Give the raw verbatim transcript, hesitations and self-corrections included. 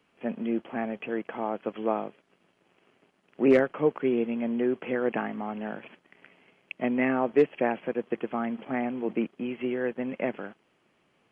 new planetary cause of love. We are co-creating a new paradigm on Earth, and now this facet of the divine plan will be easier than ever.